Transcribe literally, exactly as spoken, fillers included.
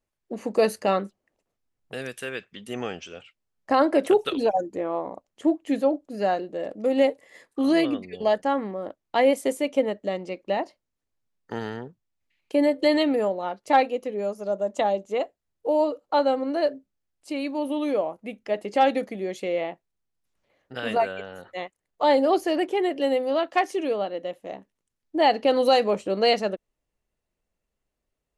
Ufuk Özkan. Evet evet bildiğim oyuncular. Kanka çok Hatta güzeldi ya. Çok güzel, çok güzeldi. Böyle uzaya Allah Allah. gidiyorlar, tamam mı? I S S'e kenetlenecekler. Hı. Kenetlenemiyorlar. Çay getiriyor o sırada çaycı. O adamın da şeyi bozuluyor. Dikkati. Çay dökülüyor şeye. Uzay Hayda. gemisine. Aynı o sırada kenetlenemiyorlar. Kaçırıyorlar hedefi. Derken uzay boşluğunda yaşadık.